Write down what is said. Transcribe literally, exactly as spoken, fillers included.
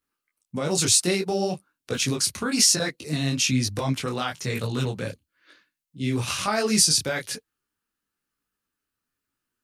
Vitals are stable, but she looks pretty sick and she's bumped her lactate a little bit. You highly suspect